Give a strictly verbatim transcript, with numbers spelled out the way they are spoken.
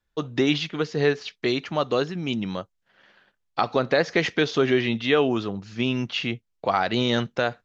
desde que você respeite uma dose mínima. Acontece que as pessoas de hoje em dia usam vinte, quarenta.